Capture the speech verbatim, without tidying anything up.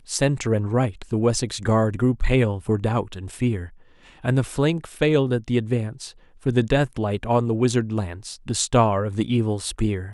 Centre and right the Wessex Guard grew pale for doubt and fear, and the flank failed at the advance, for the death light on the wizard lance, the star of the evil spear.